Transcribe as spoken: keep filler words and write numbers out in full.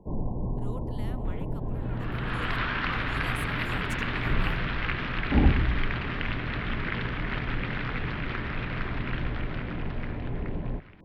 ரோட்ல மழைக்கு அப்புறம்